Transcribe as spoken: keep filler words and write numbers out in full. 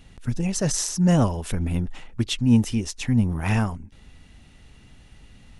for there's a smell from him which means he is turning round.